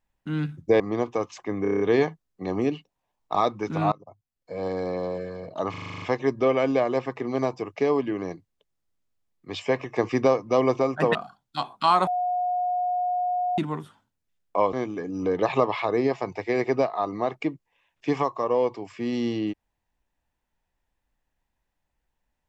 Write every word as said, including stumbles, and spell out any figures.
امم. زي المينا بتاعت اسكندرية، جميل. عدت امم. على آه أنا فاكر الدولة قال لي عليها، فاكر منها تركيا واليونان. مش فاكر كان في دو- دولة ثالثة انت ولا. أ- اعرف كتير برضه. اه ال- ال- الرحلة بحرية، فأنت كده كده على المركب، في فقرات وفي